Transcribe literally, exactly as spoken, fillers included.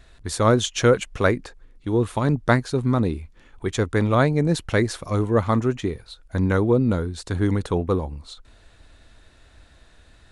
Besides church plate, you will find bags of money, which have been lying in this place for over a hundred years, and no one knows to whom it all belongs.